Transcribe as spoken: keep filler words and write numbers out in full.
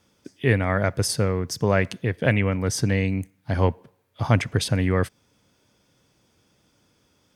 in our episodes, but like if anyone listening, I hope one hundred percent of you are